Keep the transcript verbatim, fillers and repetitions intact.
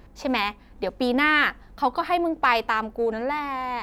ใช่ไหมเดี๋ยวปีหน้าเขาก็ให้มึงไปตามกูนั่นแหละ